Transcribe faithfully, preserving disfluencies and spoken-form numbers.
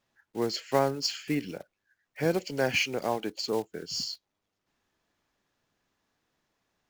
was Franz Fiedler, head of the National Audit Office.